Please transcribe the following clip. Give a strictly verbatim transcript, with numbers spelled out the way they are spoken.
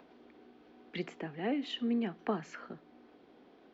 представляешь у меня пасха